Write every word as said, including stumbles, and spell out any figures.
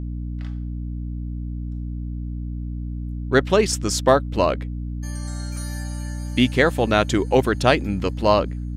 Replace the spark plug. Be careful not to over-tighten the plug.